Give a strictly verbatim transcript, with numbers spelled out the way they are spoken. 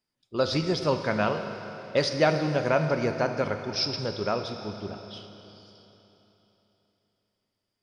Les illes del canal és llar d'una gran varietat de recursos naturals i culturals.